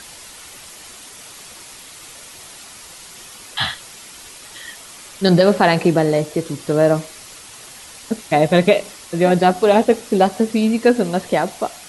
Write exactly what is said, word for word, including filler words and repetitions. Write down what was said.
Non devo fare anche i balletti e tutto, vero? Ok, perché abbiamo già appurato che sul lato fisico sono una schiappa.